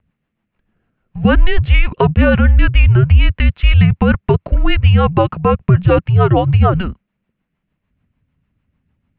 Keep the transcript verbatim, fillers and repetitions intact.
वन्यजीव अभयारण्य दी नदियें ते झीलें पर पक्खुएं दियां बक्ख-बक्ख प्रजातियां रौंह्दियां न।